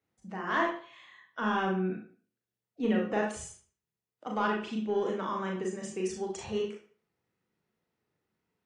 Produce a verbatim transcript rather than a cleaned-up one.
that. Um, you know, that's a lot of people in the online business space will take